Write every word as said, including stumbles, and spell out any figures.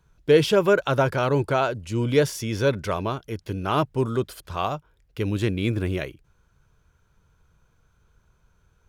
پیشہ ور اداکاروں کا جولیس سیزر ڈرامہ اتنا پر لطف تھا کہ مجھے نیند نہیں آئی۔